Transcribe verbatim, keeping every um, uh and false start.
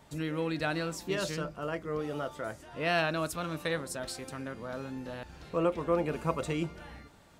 Really Rolly Daniels featuring. Yes, I like Rolly on that track. Yeah, I know, it's one of my favourites actually. It turned out well. And uh... well, look, we're going to get a cup of tea.